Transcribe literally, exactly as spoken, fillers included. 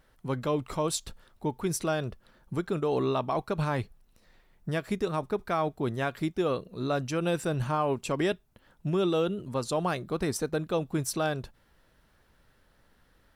và Gold Coast của Queensland với cường độ là bão cấp hai. Nhà khí tượng học cấp cao của nhà khí tượng là Jonathan Howe cho biết mưa lớn và gió mạnh có thể sẽ tấn công Queensland.